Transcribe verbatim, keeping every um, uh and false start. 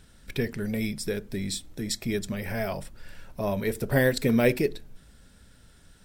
particular needs that these these kids may have. Um, if the parents can make it,